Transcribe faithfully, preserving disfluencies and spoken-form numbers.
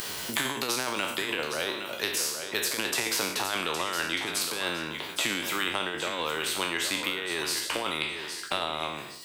Google doesn't have enough data, right? It's it's going to take some time to learn. You could spend two, three hundred dollars when your C P A is twenty. Um,